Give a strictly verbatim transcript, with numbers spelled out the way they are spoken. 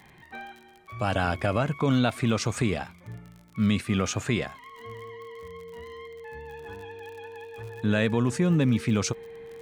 Para acabar con la filosofía. Mi filosofía. La evolución de mi filosofía.